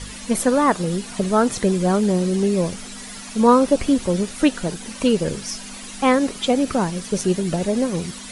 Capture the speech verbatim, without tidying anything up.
Mister Ladley had once been well known in New York among the people who frequent the theatres, and Jenny Brice was even better known